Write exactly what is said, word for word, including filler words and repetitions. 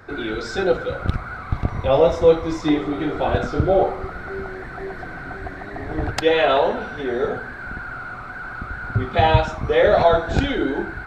eosinophil. Now let's look to see if we can find some more. Down here, we pass, there are two